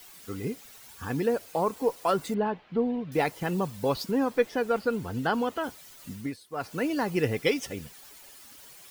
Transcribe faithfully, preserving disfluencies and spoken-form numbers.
हरूले हामीलाई अर्को अल्छी लाग्दो व्याख्यानमा बस्ने अपेक्षा गर्छन् भन्दा म त विश्वास नै लागिरहेकै छैन।